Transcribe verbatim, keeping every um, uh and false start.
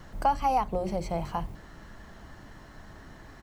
ก็แค่อยากรู้เฉยๆค่ะ